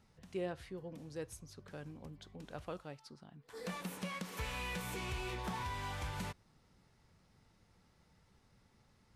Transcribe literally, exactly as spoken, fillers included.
der Führung umsetzen zu können und, und erfolgreich zu sein.